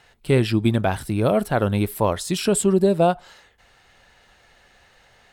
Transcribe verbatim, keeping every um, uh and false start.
که ژوبین بختیار ترانه فارسیش را سروده و